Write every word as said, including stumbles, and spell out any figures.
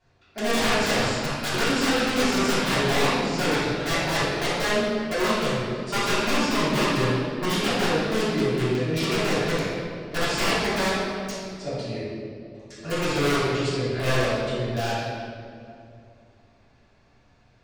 I think there's a really interesting parallel between that